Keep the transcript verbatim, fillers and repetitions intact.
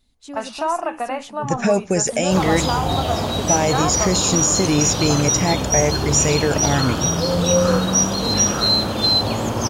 The Pope was angered by these Christian cities being attacked by a Crusader army.